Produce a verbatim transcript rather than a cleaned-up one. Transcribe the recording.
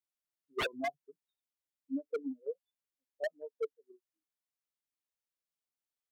i el nàrtex, no caminadors, està molt poc evolucionat.